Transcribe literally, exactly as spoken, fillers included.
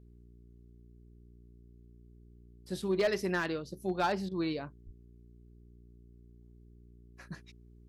Se subiría al escenario, se fugaba y se subiría.